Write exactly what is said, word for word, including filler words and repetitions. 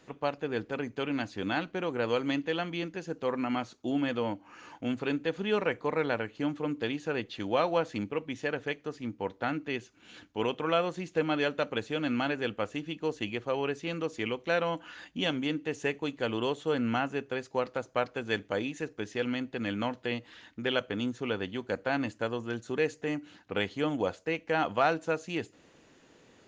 parte del territorio nacional, pero gradualmente el ambiente se torna más húmedo. Un frente frío recorre la región fronteriza de Chihuahua sin propiciar efectos importantes. Por otro lado, sistema de alta presión en mares del Pacífico sigue favoreciendo cielo claro y ambiente seco y caluroso en más de tres cuartas partes del país, especialmente en el norte de la península de Yucatán, estados del sureste, región huasteca, Balsas y estados